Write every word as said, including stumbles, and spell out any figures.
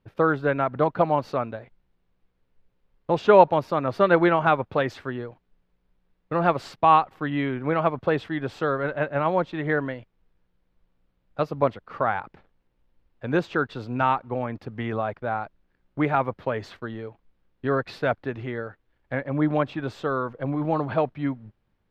Thursday night, but don't come on Sunday. Don't show up on Sunday. On Sunday, we don't have a place for you. We don't have a spot for you. We don't have a place for you to serve. And, and I want you to hear me. That's a bunch of crap. And this church is not going to be like that. We have a place for you. You're accepted here. And, and we want you to serve. And we want to help you